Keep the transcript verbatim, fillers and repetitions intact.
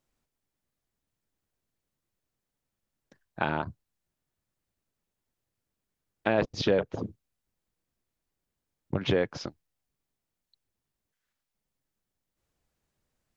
Ah, eh, certo, Michael Jackson.